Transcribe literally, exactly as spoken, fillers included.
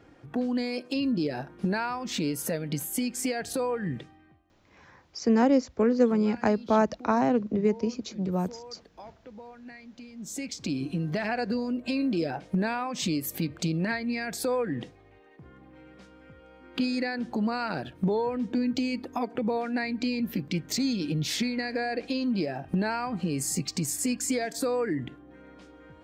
Pune, India. Now she is seventy-six years old. Сценарий использования iPad Air две тысячи двадцать. October nineteen sixty in Dehradun, India. Now she is fifty-nine years old. Kiran Kumar, born twentieth October nineteen fifty-three in Srinagar, India. Now he is sixty-six years old.